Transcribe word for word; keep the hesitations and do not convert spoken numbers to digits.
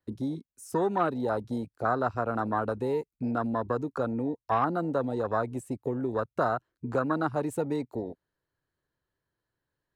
ಗಿ ಸೋಮಾರಿಯಾಗಿ ಕಾಲಹರಣ ಮಾಡದೆ ನಮ್ಮ ಬದುಕನ್ನು ಆನಂದಮಯವಾಗಿಸಿಕೊಳ್ಳುವತ್ತ ಗಮನ ಹರಿಸಬೇಕು.